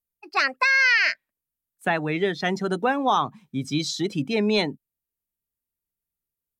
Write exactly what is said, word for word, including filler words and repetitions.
长大。在微热山丘的官网以及实体店面